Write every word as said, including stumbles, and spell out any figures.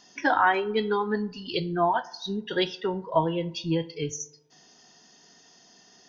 eingenommen, die in Nord-Süd-Richtung orientiert ist.